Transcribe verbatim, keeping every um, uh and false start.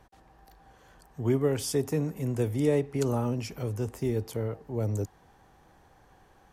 We were sitting in the V I P lounge of the theatre when the